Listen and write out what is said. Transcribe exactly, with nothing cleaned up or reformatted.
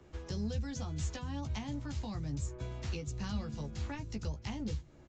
delivers on style and performance. It's powerful, practical, and